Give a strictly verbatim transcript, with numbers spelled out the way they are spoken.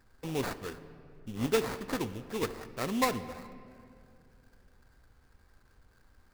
모습을 네가 실제로 목격을 했다는 말이냐?